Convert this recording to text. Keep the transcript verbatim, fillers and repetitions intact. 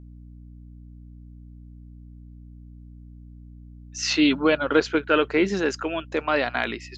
Sí, bueno, respecto a lo que dices, es como un tema de análisis,